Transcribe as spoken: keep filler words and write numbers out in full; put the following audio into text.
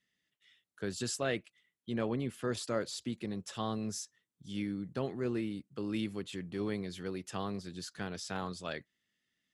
Because just like, you know, when you first start speaking in tongues, you don't really believe what you're doing is really tongues. It just kind of sounds like